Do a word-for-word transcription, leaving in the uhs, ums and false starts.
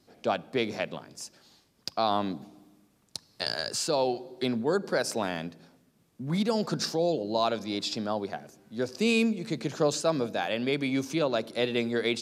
dot big headlines. Um, uh, so in WordPress land, we don't control a lot of the H T M L we have. Your theme, you could control some of that, and maybe you feel like editing your H